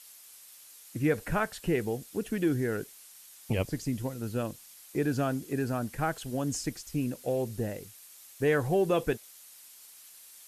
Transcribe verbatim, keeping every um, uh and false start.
if you have Cox cable, which we do here at yep. sixteen twenty The Zone, it is on it is on Cox one sixteen all day. They are holed up at